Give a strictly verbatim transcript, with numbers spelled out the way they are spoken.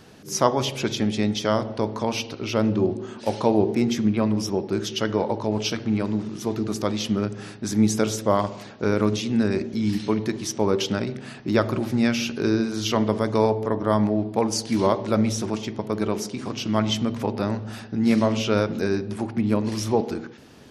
Całość przedsięwzięcia to koszt rzędu około pięciu milionów złotych, z czego około trzech milionów złotych dostaliśmy z Ministerstwa Rodziny i Polityki Społecznej, jak również z rządowego programu Polski Ład dla miejscowości popegeerowskich otrzymaliśmy kwotę niemalże dwóch milionów złotych.